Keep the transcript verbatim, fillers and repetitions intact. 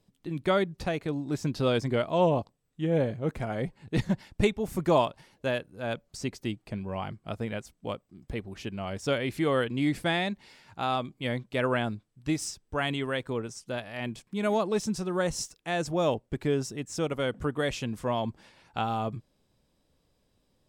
and go take a listen to those and go, oh, yeah, okay. People forgot that uh, sixty can rhyme. I think that's what people should know. So if you're a new fan, um, you know, get around this brand new record, it's the, and you know what, listen to the rest as well, because it's sort of a progression from um,